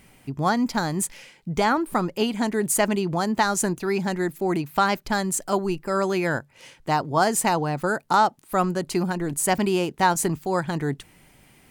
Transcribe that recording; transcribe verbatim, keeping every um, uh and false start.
one tons, down from eight hundred seventy-one thousand three hundred forty-five tons a week earlier. That was, however, up from the two hundred seventy-eight thousand four hundred